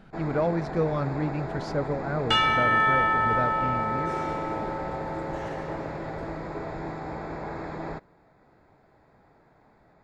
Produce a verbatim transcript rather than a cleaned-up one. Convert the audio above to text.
He would always go on reading for several hours without a break and without being